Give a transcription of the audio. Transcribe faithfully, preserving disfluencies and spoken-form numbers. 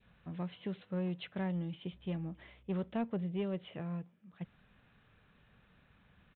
во всю свою чакральную систему. И вот так вот сделать